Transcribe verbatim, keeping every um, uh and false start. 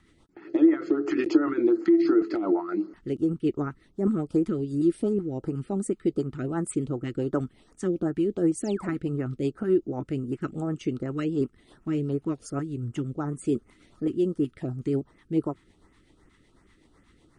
Any effort to determine the future of Taiwan. 酈英傑話：任何企圖以非和平方式決定台灣前途嘅舉動，就代表對西太平洋地區和平以及安全嘅威脅，為美國所嚴重關切。酈英傑強調，美國